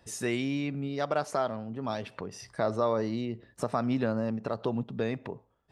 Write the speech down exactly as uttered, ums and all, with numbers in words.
Esses aí me abraçaram demais, pô. Esse casal aí, essa família, né, me tratou muito bem, pô.